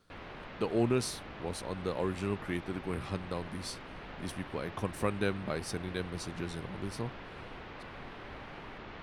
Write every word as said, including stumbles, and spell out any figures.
the onus was on the original creator to go and hunt down these these people and confront them by sending them messages and all this. So